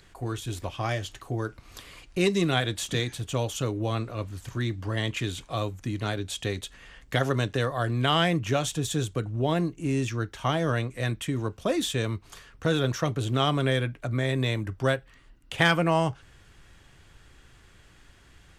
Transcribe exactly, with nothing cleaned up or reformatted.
of course, is the highest court in the United States. It's also one of the three branches of the United States government. There are nine justices, but one is retiring, and to replace him, President Trump has nominated a man named Brett Kavanaugh.